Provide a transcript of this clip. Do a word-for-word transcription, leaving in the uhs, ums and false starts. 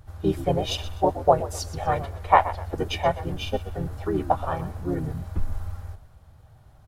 He finished four points behind Cat for the championship and three behind Rune.